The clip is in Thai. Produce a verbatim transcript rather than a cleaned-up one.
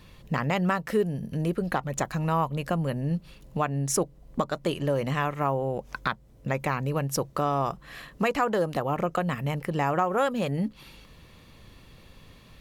หนาแน่นมากขึ้นนี่เพิ่งกลับมาจากข้างนอกนี่ก็เหมือนวันศุกร์ปกติเลยนะคะเราอัดรายการนี้วันศุกร์ก็ไม่เท่าเดิมแต่ว่ารถก็หนาแน่นขึ้นแล้วเราเริ่มเห็น